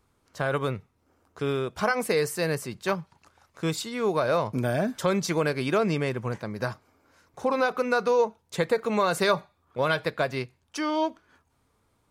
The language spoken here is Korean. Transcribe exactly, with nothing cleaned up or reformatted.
자, 여러분, 그 파랑새 에스엔에스 있죠? 그 씨이오가요. 네. 전 직원에게 이런 이메일을 보냈답니다. 코로나 끝나도 재택근무하세요. 원할 때까지 쭉.